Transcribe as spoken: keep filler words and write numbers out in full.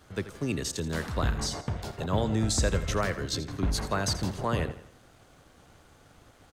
the cleanest in their class. An all-new set of drivers includes class-compliant